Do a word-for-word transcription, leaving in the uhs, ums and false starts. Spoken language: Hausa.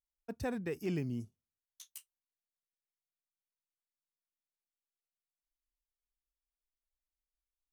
Tabbatar da ilimi.